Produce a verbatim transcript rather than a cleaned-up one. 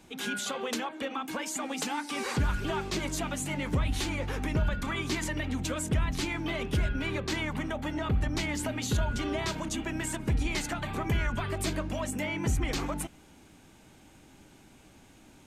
It keeps showing up in my place, always knocking. Knock, knock, bitch, I've been standing right here. Been over three years and now you just got here. Man, get me a beer and open up the mirrors. Let me show you now what you've been missing for years. Call it premiere, I can take a boy's name and smear or